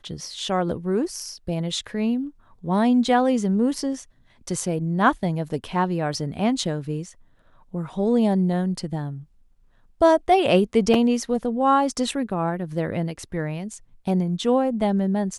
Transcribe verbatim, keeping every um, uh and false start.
such as Charlotte Russe, Spanish cream, wine jellies and mousses, to say nothing of the caviars and anchovies, were wholly unknown to them. But they ate the dainties with a wise disregard of their inexperience and enjoyed them immensely.